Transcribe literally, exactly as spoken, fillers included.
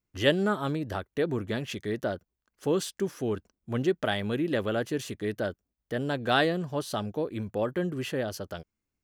जेन्ना आमी धाकट्या भुरग्यांक शिकयतात, फस्ट टू फोर्थ, म्हणजे प्रायमरी लॅव्हलाचेर शिकयतात, तेन्ना गायन हो सामको इम्पॉर्टंट विशय आसा तांकां.